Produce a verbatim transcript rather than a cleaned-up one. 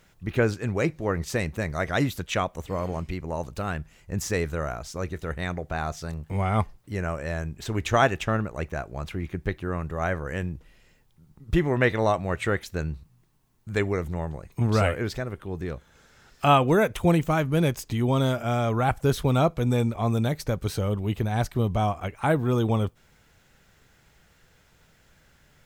Because in wakeboarding, same thing. Like I used to chop the throttle on people all the time and save their ass. Like if they're handle passing. Wow. You know, and so we tried a tournament like that once where you could pick your own driver. And people were making a lot more tricks than they would have normally. Right. So it was kind of a cool deal. Uh, we're at twenty-five minutes. Do you want to uh, wrap this one up? And then on the next episode, we can ask him about, like, I really want to